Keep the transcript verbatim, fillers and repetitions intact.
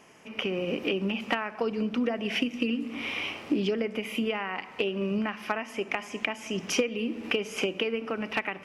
Que en esta coyuntura difícil, y yo les decía en una frase casi casi Shelley, que se queden con nuestra cartera